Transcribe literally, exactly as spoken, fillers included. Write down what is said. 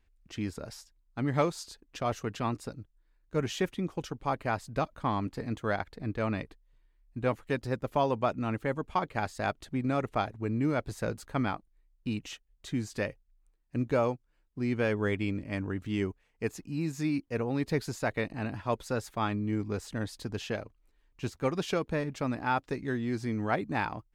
Jesus. I'm your host, Joshua Johnson. Go to shifting culture podcast dot com to interact and donate. And don't forget to hit the follow button on your favorite podcast app to be notified when new episodes come out each Tuesday. And go leave a rating and review. It's easy, it only takes a second, and it helps us find new listeners to the show. Just go to the show page on the app that you're using right now